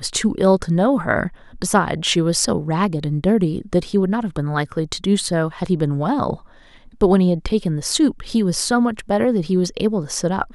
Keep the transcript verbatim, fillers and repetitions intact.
was too ill to know her. Besides, she was so ragged and dirty that he would not have been likely to do so had he been well. But when he had taken the soup, he was so much better that he was able to sit up.